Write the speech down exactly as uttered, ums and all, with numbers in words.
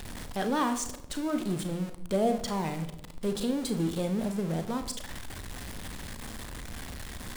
At last, toward evening, dead tired, they came to the Inn of the Red Lobster.